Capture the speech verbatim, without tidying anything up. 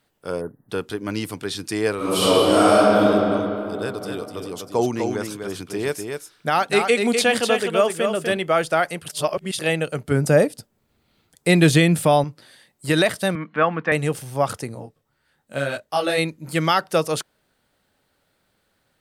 uh, de manier van presenteren of zo. Ja, uh, dat hij dat hij als koning werd gepresenteerd. Nou, nou ik, ik, ik moet ik zeggen dat ik wel dat vind dat Danny Buis daar in als trainer een punt heeft. In de zin van, je legt hem wel meteen heel veel verwachtingen op. Uh, alleen, je maakt dat als